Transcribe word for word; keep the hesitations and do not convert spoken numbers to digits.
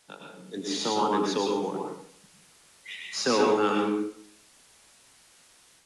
uh, and so on and so forth. So, um,